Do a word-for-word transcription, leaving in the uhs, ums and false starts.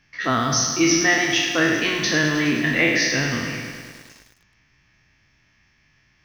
class is managed both internally and externally.